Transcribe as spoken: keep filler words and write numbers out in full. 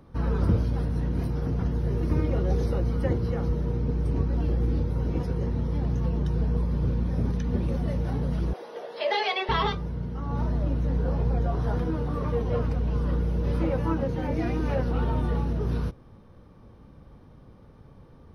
刚刚有人手机在叫。请到原地跑。这也放得下。